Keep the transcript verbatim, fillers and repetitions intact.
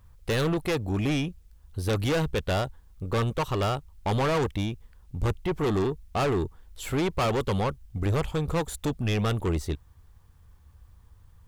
তেওঁলোকে গোলী, জগিয়াহপেটা, গন্তশালা, অমৰাৱতী, ভট্টিপ্ৰলু আৰু শ্ৰীপাৰ্বতমত বৃহৎ সংখ্যক স্তূপ নিৰ্মাণ কৰিছিল।